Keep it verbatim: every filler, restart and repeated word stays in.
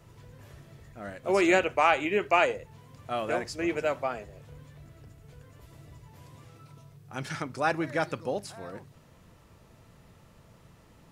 All right. Oh wait, you had to buy. You didn't buy it. Oh, that explains. Don't leave without buying it. I'm, I'm glad we've got the bolts for it.